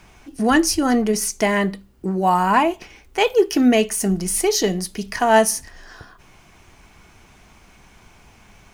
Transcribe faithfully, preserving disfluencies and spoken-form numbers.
Once you understand why, then you can make some decisions, because